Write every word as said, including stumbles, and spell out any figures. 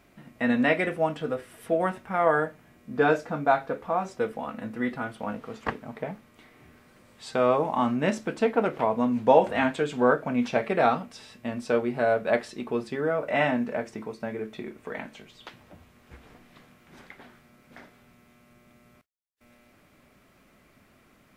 And a negative one to the fourth power does come back to positive one, and three times one equals three, okay? So on this particular problem, both answers work when you check it out, and so we have x equals zero and x equals negative two for answers.